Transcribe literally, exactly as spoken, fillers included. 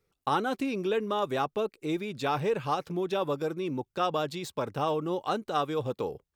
આનાથી ઇંગ્લેન્ડમાં વ્યાપક એવી જાહેર હાથમોજા વગરની મુક્કાબાજી સ્પર્ધાઓનો અંત આવ્યો હતો.